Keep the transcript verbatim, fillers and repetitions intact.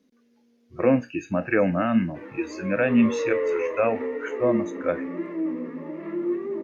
Вронский смотрел на Анну и с замиранием сердца ждал, что она скажет.